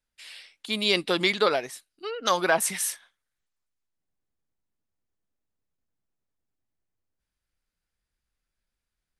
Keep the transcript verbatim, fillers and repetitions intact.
quinientos mil dólares. Mm, No, gracias.